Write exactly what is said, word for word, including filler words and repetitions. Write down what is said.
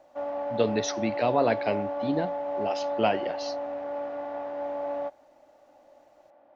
donde se ubicaba la cantina Las Playas.